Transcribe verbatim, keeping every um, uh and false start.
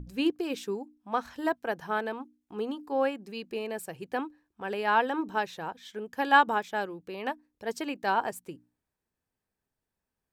द्वीपेषु मह्ल प्रधानं मिनिकोय् द्वीपेन सहितं मलयाळं भाषा शृङ्खला भाषारूपेण प्रचलिता अस्ति।